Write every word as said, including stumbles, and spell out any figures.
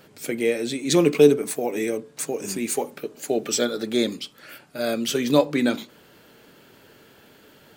forget is he's only played about forty or forty-three, forty-four percent of the games, um, so he's not been a